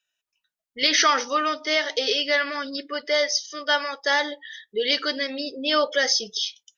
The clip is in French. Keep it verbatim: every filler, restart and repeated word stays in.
L'échange volontaire est également une hypothèse fondamentale de l'économie néoclassique.